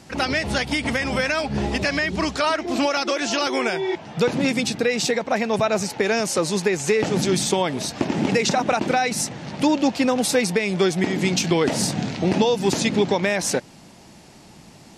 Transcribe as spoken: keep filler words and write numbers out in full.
Apartamentos aqui que vem no verão e também para o claro para os moradores de Laguna. dois mil e vinte e três chega para renovar as esperanças, os desejos e os sonhos e deixar para trás tudo o que não nos fez bem em dois mil e vinte e dois. Um novo ciclo começa.